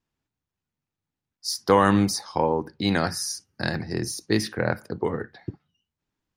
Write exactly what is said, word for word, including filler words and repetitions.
Storms hauled "Enos" and his spacecraft aboard.